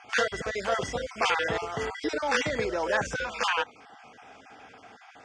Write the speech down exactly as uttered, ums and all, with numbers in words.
Curtis, they heard some fire. You don't hear me though, that's a hot.